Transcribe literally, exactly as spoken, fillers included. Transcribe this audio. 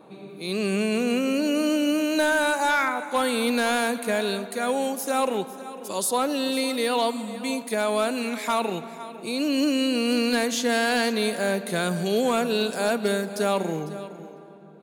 إنا أعطيناك الكوثر فصل لربك وانحر إن شانئك هو الأبتر.